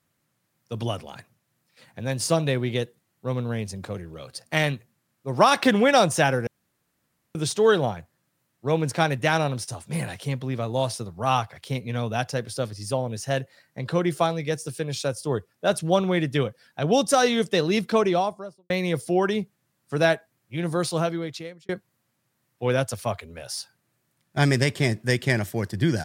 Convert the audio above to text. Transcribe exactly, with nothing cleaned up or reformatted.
the bloodline. And then Sunday we get Roman Reigns and Cody Rhodes. And The Rock can win on Saturday. The storyline. Roman's kind of down on himself. Man, I can't believe I lost to The Rock. I can't, you know, that type of stuff. He's all in his head. And Cody finally gets to finish that story. That's one way to do it. I will tell you, if they leave Cody off WrestleMania forty for that Universal Heavyweight Championship, boy, that's a fucking miss. I mean, they can't they can't afford to do that.